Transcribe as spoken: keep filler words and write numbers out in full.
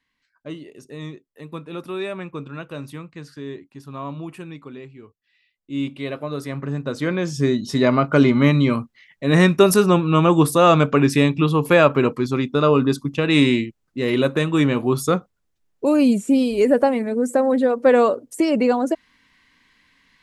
Ay, es- eh, encontré- el otro día me encontré una canción que, se, que sonaba mucho en mi colegio y que era cuando hacían presentaciones, se, se llama Calimenio. En ese entonces no, no me gustaba, me parecía incluso fea, pero pues ahorita la volví a escuchar y, y ahí la tengo y me gusta. Uy, sí, esa también me gusta mucho, pero sí, digamos